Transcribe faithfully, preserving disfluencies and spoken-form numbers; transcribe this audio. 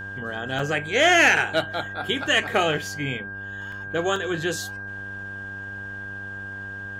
around. And I was like, yeah! Keep that color scheme. The one that was just